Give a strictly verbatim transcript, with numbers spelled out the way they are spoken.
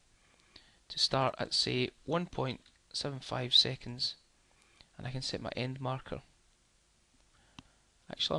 to start at say one point seven five seconds, and I can set my end marker. Actually,